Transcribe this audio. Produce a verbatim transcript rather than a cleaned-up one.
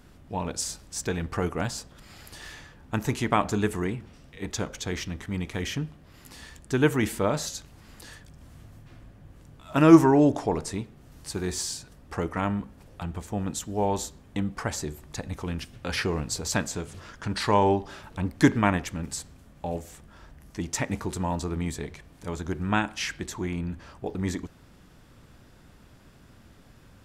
while it's still in progress. And thinking about delivery, interpretation and communication. Delivery first. An overall quality to this programme and performance was impressive technical assurance, a sense of control and good management of the technical demands of the music. There was a good match between what the music was